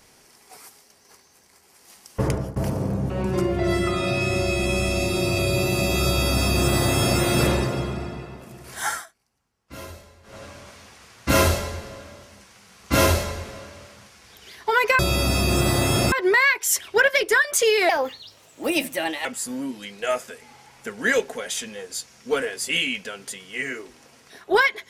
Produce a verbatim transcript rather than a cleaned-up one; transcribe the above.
What have they done to you? We've done absolutely nothing. The real question is, what has he done to you? What?